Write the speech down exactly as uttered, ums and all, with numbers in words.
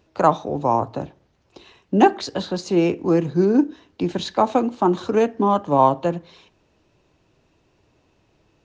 krag of water. Niks is gesê oor hoe die verskaffing van grootmaat water